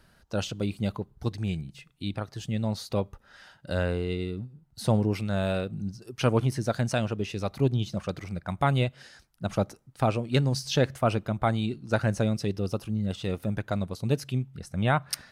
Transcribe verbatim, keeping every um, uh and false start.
Teraz trzeba ich niejako podmienić i praktycznie non-stop są różne, przewodnicy zachęcają, żeby się zatrudnić, na przykład różne kampanie, na przykład twarzą, jedną z trzech twarzy kampanii zachęcającej do zatrudnienia się w M P K Nowosądeckim jestem ja.